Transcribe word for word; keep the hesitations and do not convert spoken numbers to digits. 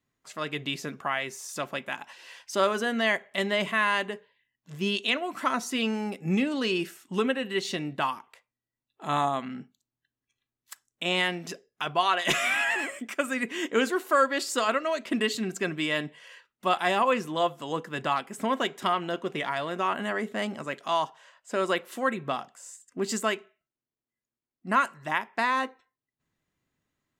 for like a decent price, stuff like that. So I was in there and they had the Animal Crossing New Leaf limited edition dock. Um, and I bought it because it was refurbished. So I don't know what condition it's going to be in, but I always loved the look of the dock. It's the one with like Tom Nook with the island on and everything. I was like, oh, so it was like forty bucks, which is like not that bad.